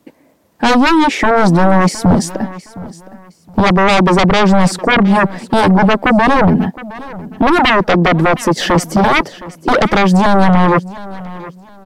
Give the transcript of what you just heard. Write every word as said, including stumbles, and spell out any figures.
А я еще не сдвинулась с места. Я была обезображена скорбью и глубоко беременна. Мне было тогда двадцать шесть лет, и от рождения моего